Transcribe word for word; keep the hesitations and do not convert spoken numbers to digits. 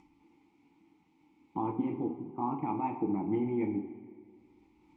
อ๋อกินผมอ๋อแถวบ้านผมแบบไม่มีแบบนี้